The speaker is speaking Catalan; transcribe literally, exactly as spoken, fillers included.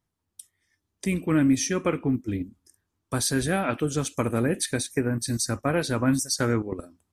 Tinc una missió per complir: passejar a tots els pardalets que es queden sense pares abans de saber volar.